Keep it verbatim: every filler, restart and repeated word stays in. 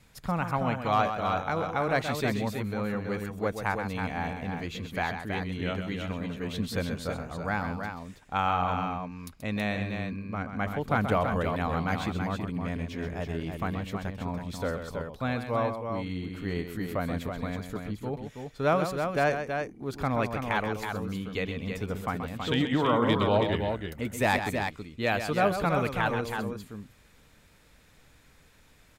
It's kind of how I got, uh, I, I would actually say more familiar with what's happening at Innovation Factory and the, the regional innovation centers uh, around. Um, and then my, my full-time job right now, I'm actually the marketing manager at a financial technology startup called Planswell. We create free financial plans for people. So that was that that was kind of like the catalyst for me getting into the financial. So you, you were already in the ballgame. Exactly. Exactly. Yeah. So that was kind of the catalyst for